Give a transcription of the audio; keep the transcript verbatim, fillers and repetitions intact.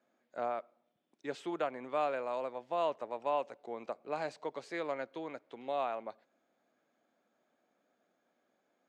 ää, ja Sudanin välillä oleva valtava valtakunta, lähes koko silloinen tunnettu maailma,